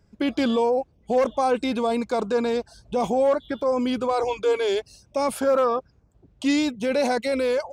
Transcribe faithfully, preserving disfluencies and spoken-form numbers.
ਵੀ ਢਿੱਲੋਂ ਹੋਰ party join करते हैं ਜਾਂ ਹੋਰ कितों उम्मीदवार होंगे ने तो फिर की जिहड़े हैगे ने